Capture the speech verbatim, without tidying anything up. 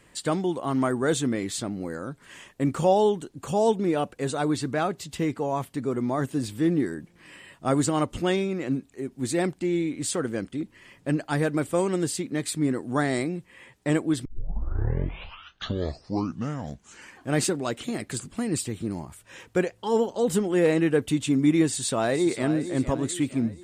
stumbled on my resume somewhere and called called me up as I was about to take off to go to Martha's Vineyard. I was on a plane, and it was empty, sort of empty, and I had my phone on the seat next to me, and it rang, and it was talk right now. And I said, well, I can't because the plane is taking off. But ultimately, I ended up teaching Media Society, Society and, and public speaking